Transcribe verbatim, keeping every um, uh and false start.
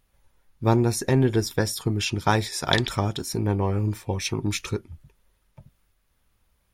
Wann das Ende des Weströmischen Reiches eintrat, ist in der neueren Forschung umstritten.